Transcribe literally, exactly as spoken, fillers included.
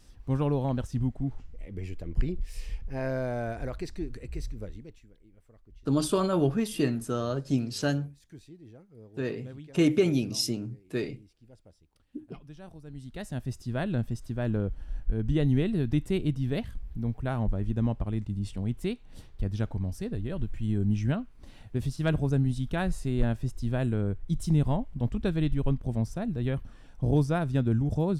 Bonjour Laurent, merci beaucoup. Eh ben, je t'en prie. Euh, alors, qu'est-ce que, qu'est-ce que, vas-y, ben, tu vas, il va falloir que tu... 怎么说呢？我会选择隐身，对，可以变隐形，对。Alors déjà, Rosa Musica, c'est un festival, un festival euh, biannuel d'été et d'hiver. Donc là, on va évidemment parler de l'édition été, qui a déjà commencé d'ailleurs depuis euh, mi-juin. Le festival Rosa Musica, c'est un festival euh, itinérant dans toute la vallée du Rhône provençal. D'ailleurs, Rosa vient de loup rose,